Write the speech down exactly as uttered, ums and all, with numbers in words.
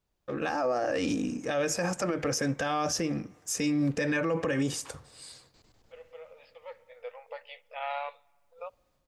hablaba y a veces hasta me presentaba sin, sin tenerlo previsto. Pero, pero, disculpa que te interrumpa aquí. Ah, no.